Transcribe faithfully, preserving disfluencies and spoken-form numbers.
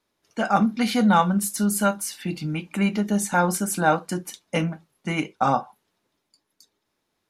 Der amtliche Namenszusatz für die Mitglieder des Hauses lautet „M D A“.